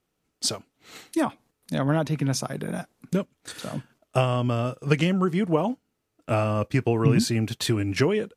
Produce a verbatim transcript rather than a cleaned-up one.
So, yeah. Yeah, we're not taking a side in it. Nope. So, um, uh, the game reviewed well. Uh, people really mm-hmm. seemed to enjoy it.